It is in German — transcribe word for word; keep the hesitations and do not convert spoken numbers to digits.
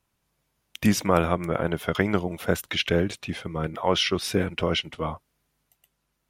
Diesmal haben wir eine Verringerung festgestellt, die für meinen Ausschuss sehr enttäuschend war.